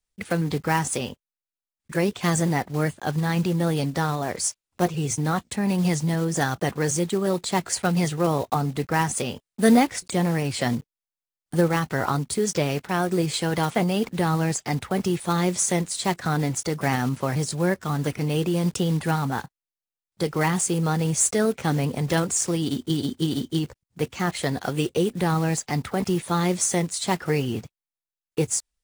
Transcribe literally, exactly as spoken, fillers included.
From Degrassi. Drake has a net worth of ninety million dollars, but he's not turning his nose up at residual checks from his role on Degrassi, The Next Generation. The rapper on Tuesday proudly showed off an eight dollars and twenty-five cents check on Instagram for his work on the Canadian teen drama. Degrassi money still coming and don't sleep, the caption of the eight dollars and twenty-five cents check read. It's